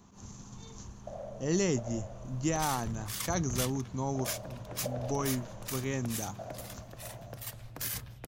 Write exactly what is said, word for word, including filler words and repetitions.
Леди Диана, как зовут нового бойфренда?